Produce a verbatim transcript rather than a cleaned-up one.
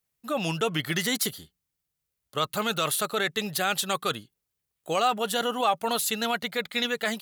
ଙ୍କ ମୁଣ୍ଡ ବିଗିଡ଼ି ଯାଇଛି କି? ପ୍ରଥମେ ଦର୍ଶକ ରେଟିଂ ଯାଞ୍ଚ ନକରି କଳା ବଜାରରୁ ଆପଣ ସିନେମା ଟିକେଟ୍ କିଣିବେ କାହିଁକି?